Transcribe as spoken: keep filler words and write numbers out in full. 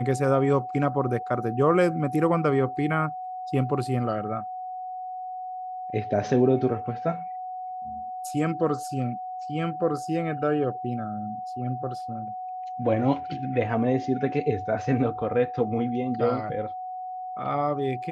que ser David Ospina por descarte. Yo le, me tiro con David Ospina cien por ciento, la verdad. ¿Estás seguro de tu respuesta? cien por ciento. cien por ciento es David Ospina. cien por ciento. Bueno, déjame decirte que estás en lo correcto. Muy bien, John. Ah, es que